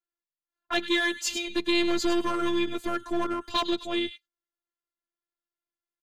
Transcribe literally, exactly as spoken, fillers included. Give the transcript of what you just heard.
I guaranteed the game was over early in the third quarter publicly.